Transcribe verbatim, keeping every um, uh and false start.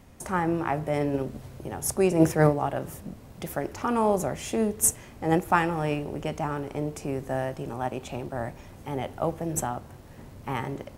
This time I've been, you know, squeezing through a lot of different tunnels or chutes, and then finally we get down into the Dinaledi chamber, and it opens up, and